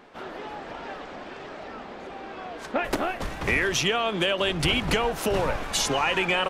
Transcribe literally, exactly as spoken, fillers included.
Here's Young. They'll indeed go for it. Sliding out.